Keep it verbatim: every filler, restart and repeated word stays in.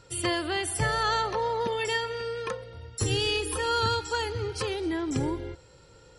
सवसाहूणम् ईसो पञ्चनमु